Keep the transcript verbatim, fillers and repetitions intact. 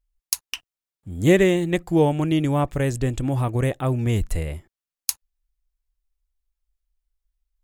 Nyeri nikuo munini wa President Muhagure aumite.